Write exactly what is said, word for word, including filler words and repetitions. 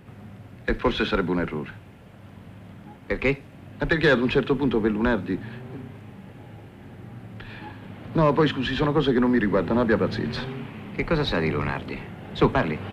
E forse sarebbe un errore. Perché? Ma perché ad un certo punto per Lunardi... No, poi scusi, sono cose che non mi riguardano, abbia pazienza. Che cosa sa di Lunardi? Su, parli.